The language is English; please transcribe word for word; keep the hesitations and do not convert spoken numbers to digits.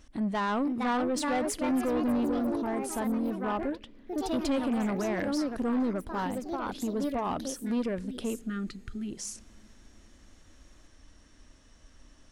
And thou, and thou valorous red-swinged golden eagle inquired suddenly of Robert, who, taken unawares, could only reply that he was Bobs, leader of the Cape Mounted Police.